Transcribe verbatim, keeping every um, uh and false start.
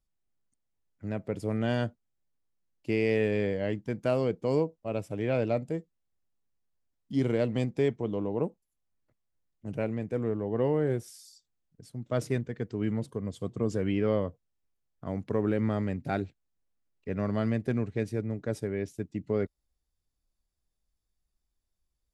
una persona que ha intentado de todo para salir adelante y realmente pues lo logró, realmente lo logró. Es, es un paciente que tuvimos con nosotros debido a, a un problema mental, que normalmente en urgencias nunca se ve este tipo de